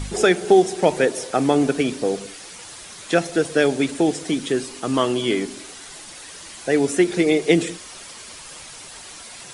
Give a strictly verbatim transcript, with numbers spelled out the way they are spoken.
Also false prophets among the people, just as there will be false teachers among you. They will secretly introduce